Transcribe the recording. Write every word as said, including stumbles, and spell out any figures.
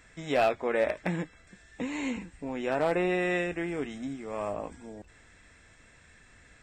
いいや、これ。もうやられるよりいいわ、もう。